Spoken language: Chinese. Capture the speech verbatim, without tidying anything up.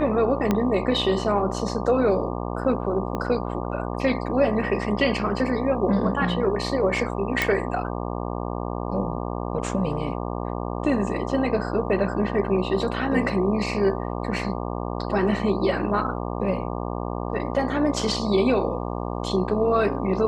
有的，我感觉每个学校其实都有刻苦的不刻苦的，这我感觉很很正常。就是因为我、嗯、我大学有个室友是衡水的，哦，好出名哎。对对对，就那个河北的衡水中学，就他们肯定是就是管得很严嘛。对对，但他们其实也有挺多娱乐